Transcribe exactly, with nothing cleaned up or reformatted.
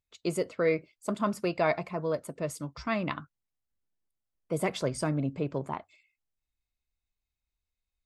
Is it through, sometimes we go, okay, well, it's a personal trainer. There's actually so many people that